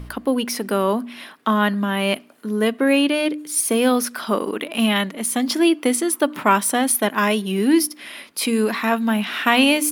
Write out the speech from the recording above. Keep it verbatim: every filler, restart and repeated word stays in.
a couple weeks ago on my Liberated sales code, and essentially this is the process that I used to have my highest